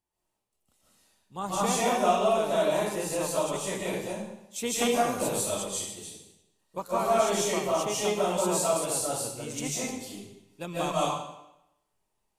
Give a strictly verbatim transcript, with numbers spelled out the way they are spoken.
Mahşerde Allah-u Teala herkese hesabı çekerken şeytan da hesabı çekecek. Vakâle şeytan, şeytan o hesabı esnasında diyecek ki lemma